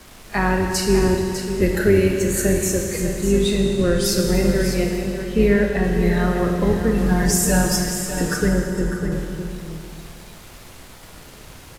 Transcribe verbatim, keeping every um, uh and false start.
attitude that creates a sense of confusion. We're surrendering it here and now. We're opening ourselves to clear the clear.